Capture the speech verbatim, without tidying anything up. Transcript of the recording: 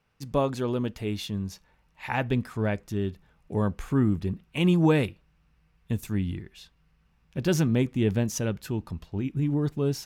these bugs or limitations have been corrected or improved in any way in three years. That doesn't make the event setup tool completely worthless.